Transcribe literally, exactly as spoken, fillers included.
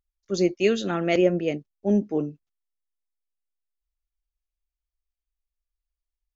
positius en el medi ambient, un punt.